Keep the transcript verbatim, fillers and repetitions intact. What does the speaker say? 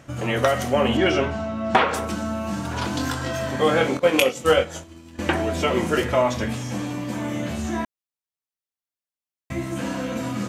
and you're about to want to use them, go ahead and clean those threads with something pretty caustic.